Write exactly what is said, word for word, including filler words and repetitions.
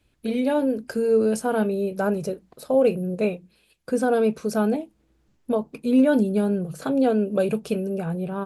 일 년 그 사람이, 난 이제 서울에 있는데 그 사람이 부산에 막 일 년, 이 년, 막 삼 년 막 이렇게 있는 게 아니라